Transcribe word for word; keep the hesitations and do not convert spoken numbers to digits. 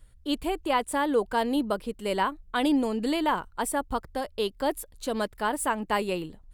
इथे त्याचा लोकांनी बघितलेला आणि नोंदलेला असा फक्त एकच चमत्कार सांगता येईल.